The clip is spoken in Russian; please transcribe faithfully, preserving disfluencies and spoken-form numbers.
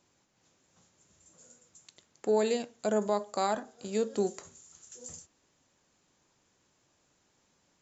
поли робокар ютуб